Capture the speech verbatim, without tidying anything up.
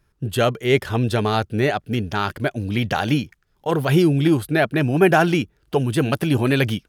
جب ایک ہم جماعت نے اپنی ناک میں انگلی ڈالی اور وہی انگلی اس نے اپنے منہ میں ڈال لی تو مجھے متلی ہونے لگی۔